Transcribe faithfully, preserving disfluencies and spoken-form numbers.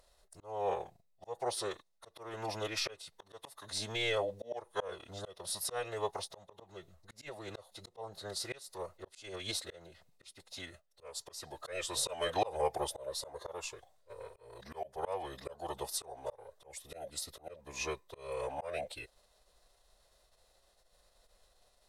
Но вопросы, которые нужно решать, подготовка к зиме, уборка, не знаю, там социальные вопросы и тому подобное, где вы находите дополнительные средства и вообще есть ли они в перспективе? Да, спасибо. Конечно, самый главный вопрос, наверное, самый хороший для управы и для города в целом, наверное, потому что денег действительно нет, бюджет маленький.